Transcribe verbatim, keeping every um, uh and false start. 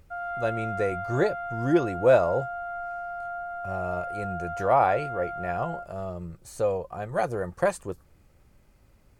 I mean, they grip really well uh, in the dry right now. Um, so I'm rather impressed with